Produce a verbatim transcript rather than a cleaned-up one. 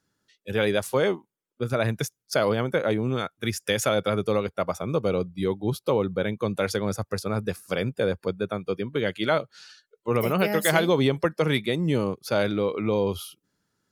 En realidad fue, o sea, la gente, o sea, obviamente hay una tristeza detrás de todo lo que está pasando, pero dio gusto volver a encontrarse con esas personas de frente después de tanto tiempo, y que aquí, la, por lo menos es que creo así. Que es algo bien puertorriqueño, o sea, lo, los...